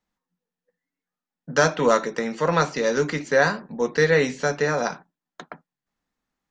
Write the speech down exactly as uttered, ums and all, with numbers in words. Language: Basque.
Datuak eta informazioa edukitzea boterea izatea da.